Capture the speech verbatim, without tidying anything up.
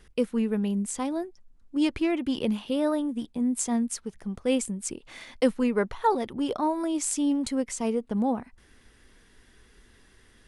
If we remain silent, we appear to be inhaling the incense with complacency. If we repel it, we only seem to excite it the more.